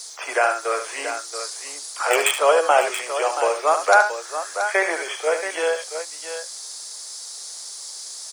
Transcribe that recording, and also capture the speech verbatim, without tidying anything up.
تیراندازی، رشته‌های معلومین جانبازان و خیلی رشته‌های دیگه